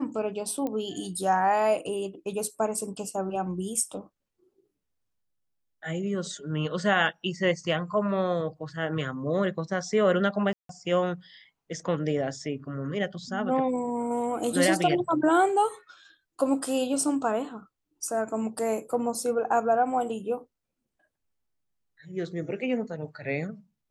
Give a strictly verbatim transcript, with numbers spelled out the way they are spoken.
pero yo subí y ya eh, ellos parecen que se habían visto. Ay, Dios mío. O sea, y se decían como cosas de mi amor y cosas así, o era una conversación escondida, así, como, mira, tú sabes que No, no ellos era estaban abierta. hablando como que ellos son pareja. O sea, como que, como si habláramos él y yo. Ay, Dios mío, ¿por qué yo no te lo creo?